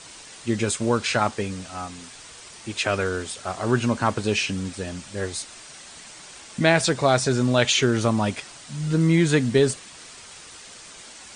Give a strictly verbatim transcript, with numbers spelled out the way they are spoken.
you're just workshopping um, each other's uh, original compositions, and there's master classes and lectures on like the music biz